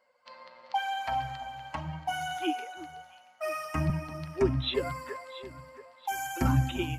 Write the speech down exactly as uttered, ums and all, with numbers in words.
Yeah. Woodchuck. Blockhead.